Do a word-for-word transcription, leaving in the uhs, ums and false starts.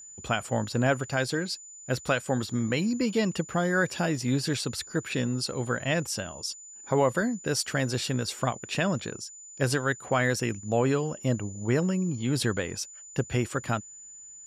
platforms and advertisers, as platforms may begin to prioritize user subscriptions over ad sales. However, this transition is fraught with challenges, as it requires a loyal and willing user base to pay for content.